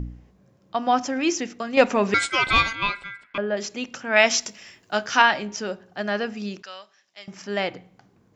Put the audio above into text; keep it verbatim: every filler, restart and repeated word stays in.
A motorist with only a provisional allegedly crashed a car into another vehicle and fled.